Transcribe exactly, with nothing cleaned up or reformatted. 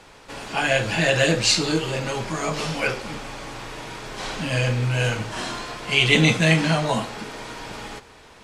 I have had absolutely no problem with them, and uh, eat anything I want.